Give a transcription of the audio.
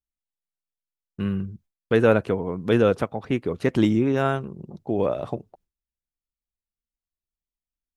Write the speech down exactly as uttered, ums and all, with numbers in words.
Ừ. Bây giờ là kiểu bây giờ chắc có khi kiểu triết lý ờ, của không